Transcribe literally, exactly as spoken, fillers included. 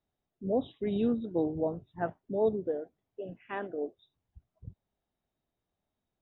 Most reusable ones have molded-in handles.